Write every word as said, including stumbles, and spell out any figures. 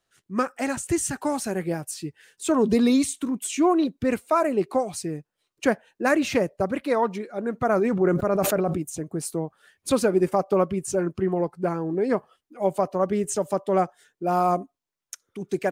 Ma è la stessa cosa, ragazzi. Sono delle istruzioni per fare le cose. Cioè, la ricetta, perché oggi hanno imparato, io pure ho imparato a fare la pizza in questo, non so se avete fatto la pizza nel primo lockdown, io ho fatto la pizza, ho fatto la, la tutti i